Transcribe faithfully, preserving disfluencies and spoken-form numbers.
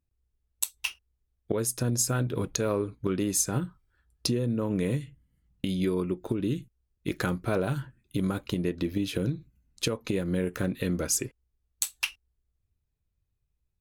Western Sand Hotel Buliisa tye nonge i yo Lukuli i Kampala i Makinde Division cok ki American Embassy.